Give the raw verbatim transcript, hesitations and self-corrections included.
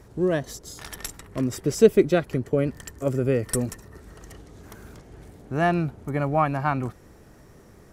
rests on the specific jacking point of the vehicle. Then we're going to wind the handle.